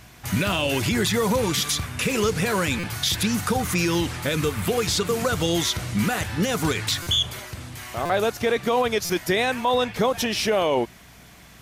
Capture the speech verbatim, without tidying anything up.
Now, here's your hosts, Caleb Herring, Steve Cofield, and the voice of the Rebels, Matt Neverett. All right, let's get it going. It's the Dan Mullen Coaches Show.